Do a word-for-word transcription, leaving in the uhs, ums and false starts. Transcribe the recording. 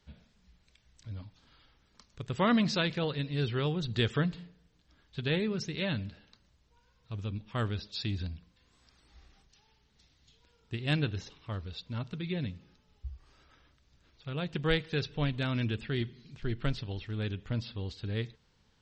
You know. But the farming cycle in Israel was different. Today was the end of the harvest season. The end of the harvest, not the beginning. So I'd like to break this point down into three three principles, related principles today.